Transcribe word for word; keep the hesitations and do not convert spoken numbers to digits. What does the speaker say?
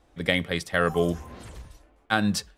The gameplay's terrible. And